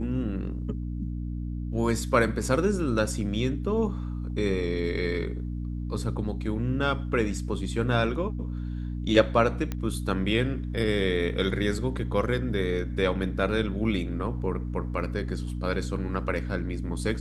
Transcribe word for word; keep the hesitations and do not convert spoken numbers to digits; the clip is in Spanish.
Mm, pues para empezar desde el nacimiento, eh, o sea, como que una predisposición a algo y aparte, pues también eh, el riesgo que corren de, de aumentar el bullying, ¿no? Por, por parte de que sus padres son una pareja del mismo sexo.